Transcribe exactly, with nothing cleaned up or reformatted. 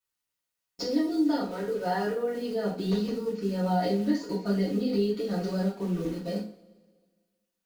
ޖެހެމުންދާ މަޑު ވައިރޯޅީގައި ބީހިލުން ފިޔަވާ އެއްވެސް އުފަލެއް މި ރީތި ހަނދުވަރަކުން ނުލިބޭ